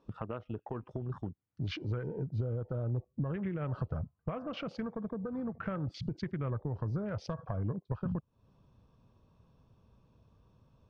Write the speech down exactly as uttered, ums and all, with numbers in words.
חדש לכל תחום לחוד. זה, זה, אתה מרים לי להנחתה. ואז מה שעשינו קודם כל בנינו כאן ספציפית ללקוח הזה, עשה פיילוט, ואחרי חודש